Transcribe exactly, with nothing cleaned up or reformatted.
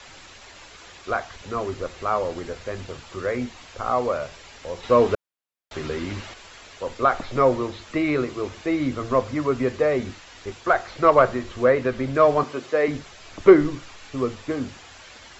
Black snow is a flower with a sense of great power, or so they believe. But black snow will steal, it will thieve, and rob you of your day. If black snow had its way, there'd be no one to say boo to a goose.